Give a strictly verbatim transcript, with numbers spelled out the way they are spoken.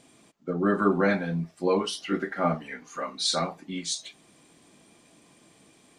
The river Rennen flows through the commune from southeast.